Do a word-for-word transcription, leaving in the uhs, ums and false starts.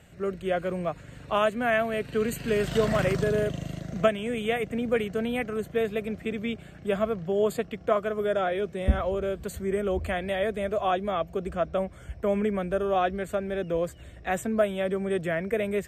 Upload किया करूँगा। आज मैं आया हूँ एक टूरिस्ट प्लेस जो हमारे इधर बनी हुई है, इतनी बड़ी तो नहीं है टूरिस्ट प्लेस, लेकिन फिर भी यहाँ पे बहुत से टिकटॉकर वगैरह आए होते हैं और तस्वीरें लोग खींचने आए होते हैं। तो आज मैं आपको दिखाता हूँ टोमड़ी मंदिर, और आज मेरे साथ मेरे दोस्त एहसन भाई हैं जो मुझे ज्वाइन करेंगे।